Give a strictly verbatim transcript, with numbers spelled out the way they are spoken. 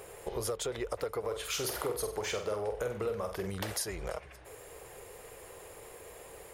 zaczęli atakować wszystko, co posiadało emblematy milicyjne.